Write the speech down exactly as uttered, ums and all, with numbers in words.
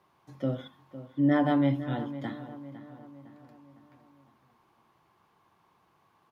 Nada me falta.